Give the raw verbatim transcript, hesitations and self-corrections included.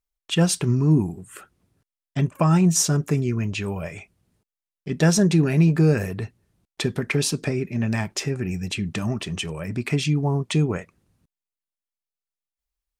Just move and find something you enjoy. It doesn't do any good to participate in an activity that you don't enjoy because you won't do it.